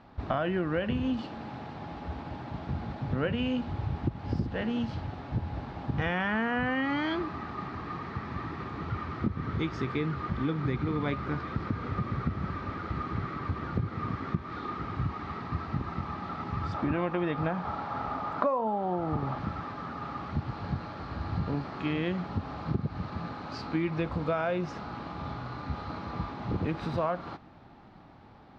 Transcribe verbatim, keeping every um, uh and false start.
Are you ready? Ready, steady, and एक second look देख लो bike का। स्पीडोमीटर भी देखना है। गो। ओके स्पीड देखो गाइस एक सौ साठ।